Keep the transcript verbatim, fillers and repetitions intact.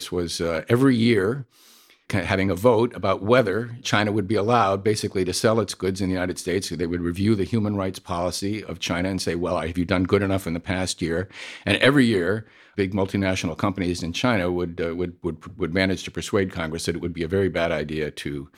was uh, every year having a vote about whether China would be allowed basically to sell its goods in the United States. They would review the human rights policy of China and say, well, have you done good enough in the past year? And every year, big multinational companies in China would uh, would would would manage to persuade Congress that it would be a very bad idea to